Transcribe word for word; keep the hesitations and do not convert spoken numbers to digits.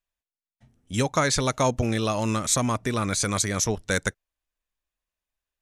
Jokaisella kaupungilla on sama tilanne sen asian suhteen, että